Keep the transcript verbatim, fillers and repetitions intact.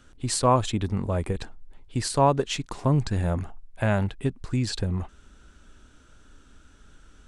He saw she didn't like it. He saw that she clung to him, and it pleased him.